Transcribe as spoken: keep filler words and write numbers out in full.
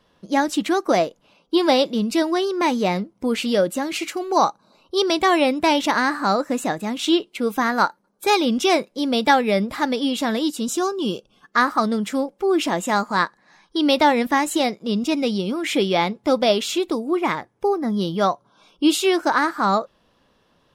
要去捉鬼，因为临阵瘟疫蔓延，不时有僵尸出没。一眉道人带上阿豪和小僵尸出发了。在临阵，一眉道人他们遇上了一群修女，阿豪弄出不少笑话。一眉道人发现临阵的饮用水源都被尸毒污染，不能饮用，于是和阿豪